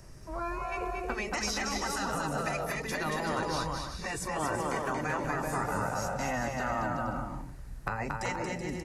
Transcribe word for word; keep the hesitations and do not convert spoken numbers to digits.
I mean, this show was a big fictional launch. This was in November first, and um, I did it.